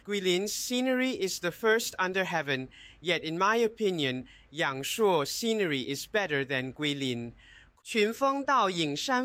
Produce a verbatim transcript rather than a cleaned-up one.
Guilin's scenery is the first under heaven, yet in my opinion, Yangshuo scenery is better than Guilin. 群峰到影山